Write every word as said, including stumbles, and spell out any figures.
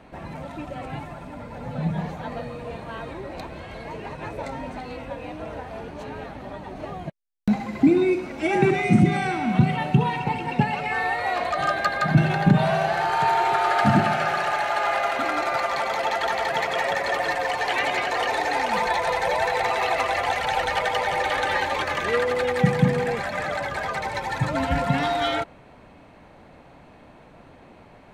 Lebih dari abad yang lalu ya. Kalau misalnya kita lihat milik Indonesia. Perempuan dari Kebaya.